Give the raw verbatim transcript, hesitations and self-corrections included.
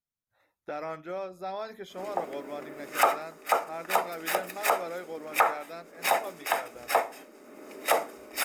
در آنجا زمانی که شما را قربانی نکردند، مردم قبیله مرا برای قربانی کردن انتخاب می‌کردند.